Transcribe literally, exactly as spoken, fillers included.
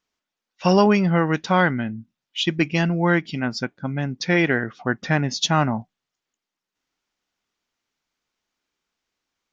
Following her retirement, she began working as a commentator for Tennis Channel.